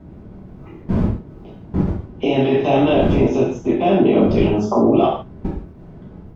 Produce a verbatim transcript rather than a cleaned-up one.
Enligt henne finns ett stipendium till en skola.